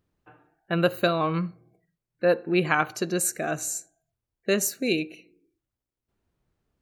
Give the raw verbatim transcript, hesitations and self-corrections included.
and the film that we have to discuss this week.